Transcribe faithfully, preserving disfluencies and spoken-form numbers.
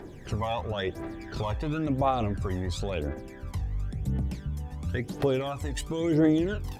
ultraviolet light collected in the bottom for use later. Take the plate off the exposure unit.